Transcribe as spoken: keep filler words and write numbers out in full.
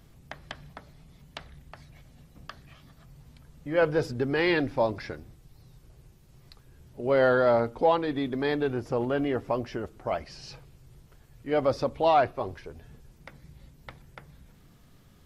you have this demand function where uh, quantity demanded is a linear function of price. You have a supply function